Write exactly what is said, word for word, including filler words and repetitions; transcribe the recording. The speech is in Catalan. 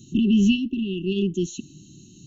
Previsioni per la realizzazione.